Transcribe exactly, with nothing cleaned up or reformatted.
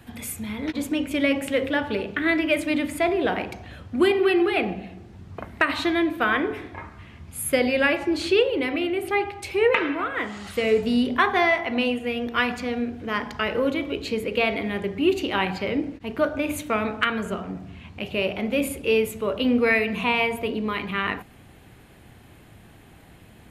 The smell just makes your legs look lovely, and it gets rid of cellulite. Win, win, win. Fashion and fun, cellulite and sheen. I mean, it's like two in one. So the other amazing item that I ordered, which is again another beauty item, I got this from Amazon. Okay, and this is for ingrown hairs that you might have.